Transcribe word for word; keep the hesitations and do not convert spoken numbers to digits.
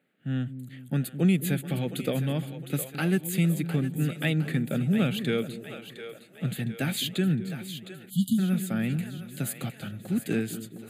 Hm. Und UNICEF behauptet auch noch, dass alle zehn Sekunden ein Kind an Hunger stirbt. Und wenn das stimmt, wie kann das sein, dass Gott dann gut ist?